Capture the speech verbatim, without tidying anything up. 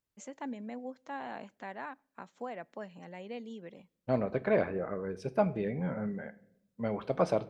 A veces también me gusta estar a- afuera, pues, al aire libre. No, no te creas, yo a veces también eh, me, me gusta pasar